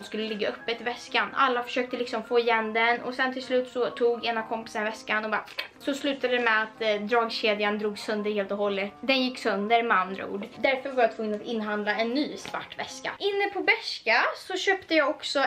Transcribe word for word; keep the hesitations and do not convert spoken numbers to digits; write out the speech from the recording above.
skulle ligga öppet i väskan. Alla försökte liksom få igen den och sen till slut så tog ena kompisen väskan och bara så slutade det med att eh, dragkedjan drog sönder helt och hållet. Den gick sönder med andra ord. Därför var jag tvungen att inhandla en ny svart väska. Inne på Bershka så köpte jag också